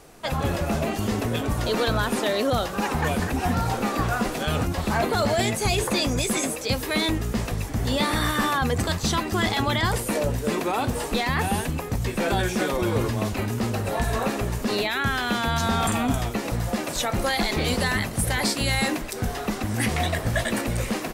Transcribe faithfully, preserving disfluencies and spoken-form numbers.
It wouldn't last very long. But we're tasting. This is different. Yum! It's got chocolate and what else? Nougat. Yes. Yum! Chocolate and nougat and pistachio.